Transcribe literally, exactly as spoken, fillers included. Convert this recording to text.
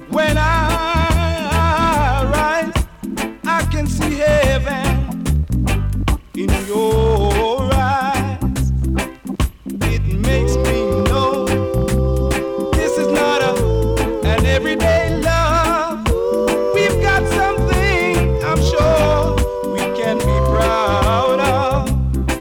When I rise, I can see heaven in your eyes. It makes me know this is not a, an everyday love. We've got something I'm sure we can be proud of.